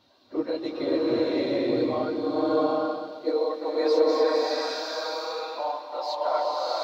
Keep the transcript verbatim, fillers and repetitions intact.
टूटा टिके you want to be success on the start.